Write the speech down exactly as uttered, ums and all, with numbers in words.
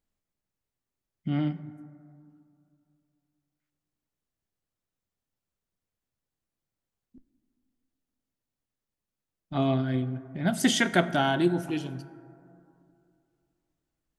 مم. اه ايوه، نفس الشركه بتاع ليج اوف ليجندز.